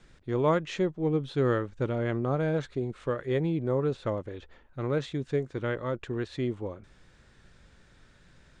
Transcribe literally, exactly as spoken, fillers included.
Your Lordship will observe that I am not asking for any notice of it, unless you think that I ought to receive one.